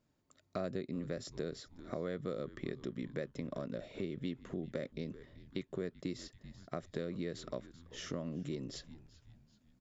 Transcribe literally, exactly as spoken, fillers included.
Other investors, however, appear to be betting on a heavy pullback in equities after years of strong gains.